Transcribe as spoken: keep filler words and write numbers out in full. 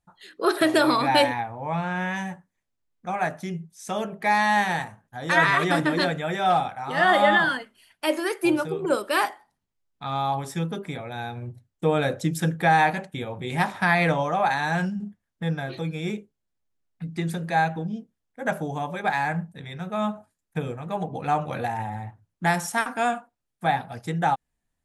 Ôi Ôi rồi. là quá, đó là chim sơn ca, thấy chưa, nhớ À, chưa, nhớ chưa, nhớ chưa nhớ rồi, nhớ đó. rồi. Ê, tôi thích chim Hồi nó cũng xưa, được á. à, hồi xưa cứ kiểu là tôi là chim sơn ca các kiểu vì hát hay đồ đó bạn, nên là tôi nghĩ chim sơn ca cũng rất là phù hợp với bạn, tại vì nó có, thường nó có một bộ lông gọi là đa sắc á, vàng ở trên đầu,